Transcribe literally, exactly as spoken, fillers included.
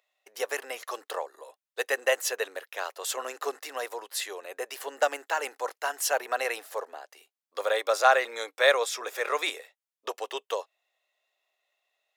e di averne il controllo. Le tendenze del mercato sono in continua evoluzione ed è di fondamentale importanza rimanere informati. Dovrei basare il mio impero sulle ferrovie. Dopotutto,